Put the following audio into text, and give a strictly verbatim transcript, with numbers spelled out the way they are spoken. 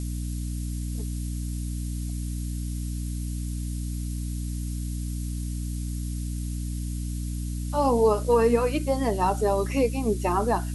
哦，我我有一点点了解，我可以跟你讲讲。